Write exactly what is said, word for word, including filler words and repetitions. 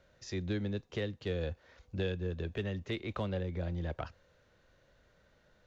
c'est deux minutes quelques de, de, de pénalité et qu'on allait gagner la partie.